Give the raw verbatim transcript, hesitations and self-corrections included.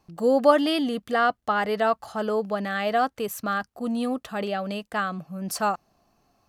गोबरले लिपलाप पारेर खलो बनाएर त्यसमा कुन्यु ठड्याउने काम हुन्छ।